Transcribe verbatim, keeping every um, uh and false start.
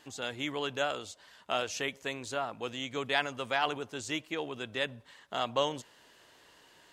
Uh, he really does uh, shake things up. Whether you go down in the valley with Ezekiel with the dead uh, bones